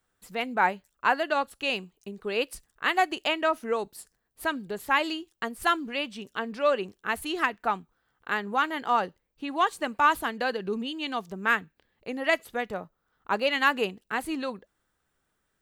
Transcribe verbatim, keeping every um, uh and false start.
went by, other dogs came in crates and at the end of ropes, some docilely and some raging and roaring as he had come, and one and all he watched them pass under the dominion of the man in a red sweater, again and again as he looked